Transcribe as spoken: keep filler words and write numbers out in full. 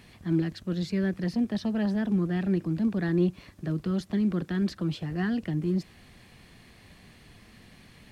amb l'exposició de tres-centes obres d'art modern i contemporani d'autors tan importants com Chagall, Kandinsky,